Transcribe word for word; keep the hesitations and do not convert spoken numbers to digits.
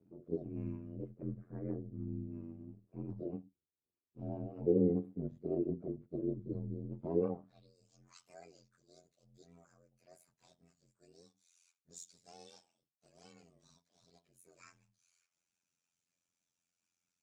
ممكن حاجة أنت هو نفس المستوى اللي أنت بتتكلم فيها دي مثلا. المحتوى اللي الكلية بتقدمه أو الدراسة بتاعتنا في الكلية مش كفاية تماما إنها تأهلك لسوق العمل.